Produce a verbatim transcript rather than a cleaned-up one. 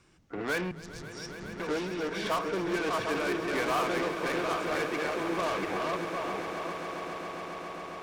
Wenn können, schaffen wir es vielleicht gerade noch rechtzeitig zu warten.